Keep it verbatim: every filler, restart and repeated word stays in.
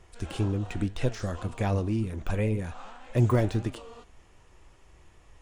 the kingdom to be tetrarch of Galilee and Perea, and granted the